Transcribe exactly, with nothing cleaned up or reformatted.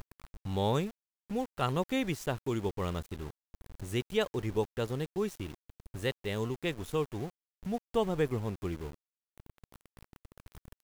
মই মোৰ কাণকেই বিশ্বাস কৰিব পৰা নাছিলো যেতিয়া অধিবক্তাজনে কৈছিল যে তেওঁলোকে গোচৰটো মুক্তভাৱে গ্ৰহণ কৰিব।